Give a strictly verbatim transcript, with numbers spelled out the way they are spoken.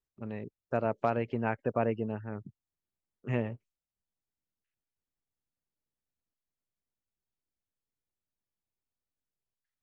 মানে তারা পারে কিনা, আঁকতে পারে কিনা। হ্যাঁ, হ্যাঁ,